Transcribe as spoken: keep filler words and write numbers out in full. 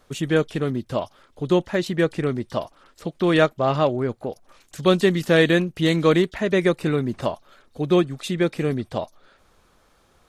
오십여 킬로미터, 고도 팔십여 킬로미터, 속도 약 마하 오였고 두 번째 미사일은 비행거리 팔백여 킬로미터, 고도 육십여 킬로미터,